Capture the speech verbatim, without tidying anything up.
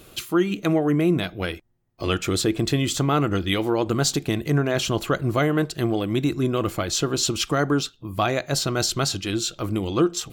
is free and will remain that way. AlertsUSA continues to monitor the overall domestic and international threat environment and will immediately notify service subscribers via S M S messages of new alerts